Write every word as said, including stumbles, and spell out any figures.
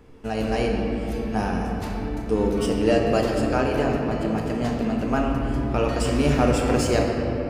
lain-lain. Nah, tuh bisa dilihat banyak sekali dah macam-macamnya teman-teman. Kalau kesini harus bersiap